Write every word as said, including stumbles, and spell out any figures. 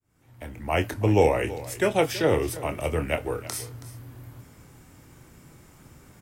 and Mike Malloy still have shows on other networks.